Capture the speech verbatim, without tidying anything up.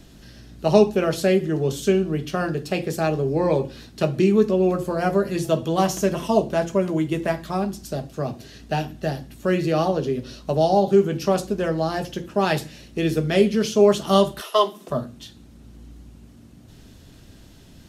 The hope that our Savior will soon return to take us out of the world, to be with the Lord forever, is the blessed hope. That's where we get that concept from, that, that phraseology of all who've entrusted their lives to Christ. It is a major source of comfort.